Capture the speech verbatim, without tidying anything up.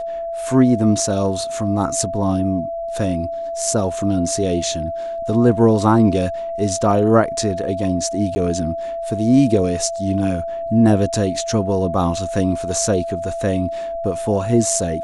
free themselves from that sublime thing, self-renunciation. The liberal's anger is directed against egoism. For the egoist, you know, never takes trouble about a thing for the sake of the thing, but for his sake,